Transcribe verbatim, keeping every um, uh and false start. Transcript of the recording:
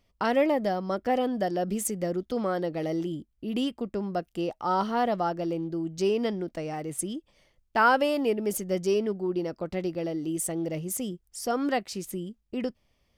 ಅರಳದ ಮಕರಂದ ಲಭಿಸಿದ ಋತುಮಾನಗಳಲ್ಲಿ ಇಡೀ ಕುಟುಂಬಕ್ಕೆ ಆಹಾರವಾಗಲೆಂದು ಜೇನನ್ನು ತಯಾರಿಸಿ, ತಾವೇ ನಿರ್ಮಿಸಿದ ಜೇನುಗೂಡಿನ ಕೊಠಡಿಗಳಲ್ಲಿ ಸಂಗ್ರಹಿಸಿ, ಸಂರಕ್ಷಿಸಿ ಇಡುತ್ತಾರೆ.